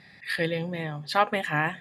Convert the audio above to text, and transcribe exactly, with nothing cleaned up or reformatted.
เคยเลี้ยงแมว ชอบไหมคะ?